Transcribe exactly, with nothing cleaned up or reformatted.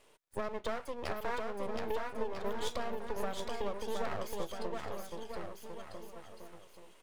Seine dortigen Erfahrungen legten den Grundstein für seine kreative Ausrichtung.